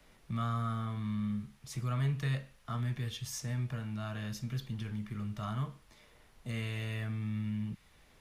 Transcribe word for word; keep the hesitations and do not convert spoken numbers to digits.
ma um, sicuramente a me piace sempre andare, sempre spingermi più lontano e um,